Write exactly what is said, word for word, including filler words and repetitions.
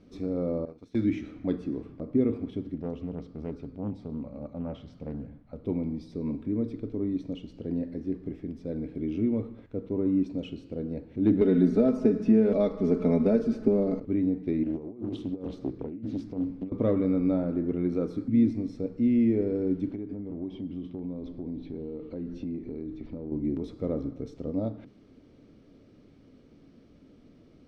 Со следующих мотивов. Во-первых, мы все-таки должны рассказать японцам о нашей стране, о том инвестиционном климате, который есть в нашей стране, о тех преференциальных режимах, которые есть в нашей стране. Либерализация, те акты законодательства, принятые главой государства и правительством, направлены на либерализацию бизнеса. И э, декрет номер восемь, безусловно, надо вспомнить э, ай ти-технологии. Высокоразвитая страна.